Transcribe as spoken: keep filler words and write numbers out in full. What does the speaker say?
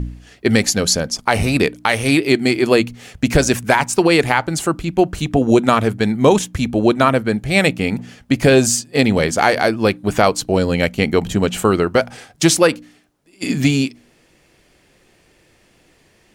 It makes no sense. I hate it. I hate it, it like because if that's the way it happens for people, people would not have been, most people would not have been panicking because anyways, I, I like without spoiling, I can't go too much further, but just like the